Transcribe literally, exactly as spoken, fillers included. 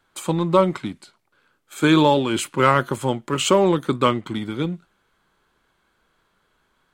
van een danklied. Veelal is sprake van persoonlijke dankliederen